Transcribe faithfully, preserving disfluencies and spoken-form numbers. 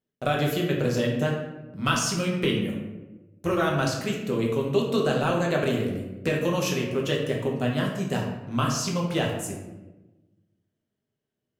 Radio Fiemme presenta Massimo Impegno, programma scritto e condotto da Laura Gabrielli per conoscere i progetti accompagnati da Massimo Piazzi.